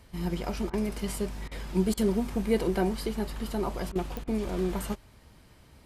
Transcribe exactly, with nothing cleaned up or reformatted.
habe ich auch schon angetestet, ein bisschen rumprobiert und da musste ich natürlich dann auch erstmal gucken, ähm, was hat